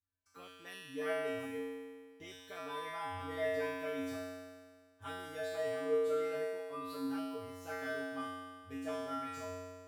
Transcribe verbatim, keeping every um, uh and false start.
Scotland Yardley भन्यो, टेपका बारेमा हामीलाई जानकारी छ। हामी यसलाई हाम्रो चलिरहेको अनुसन्धानको हिस्साका रूपमा विचार गर्नेछौँ।